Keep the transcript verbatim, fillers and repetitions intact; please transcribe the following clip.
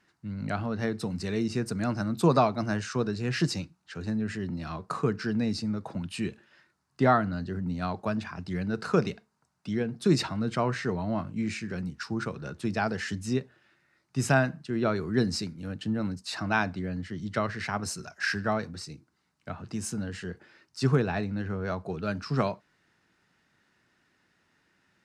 嗯，然后他又总结了一些怎么样才能做到刚才说的这些事情。首先就是你要克制内心的恐惧，第二呢就是你要观察敌人的特点，敌人最强的招式往往预示着你出手的最佳的时机。第三就是要有韧性，因为真正的强大的敌人是一招是杀不死的，十招也不行。然后第四呢是机会来临的时候要果断出手。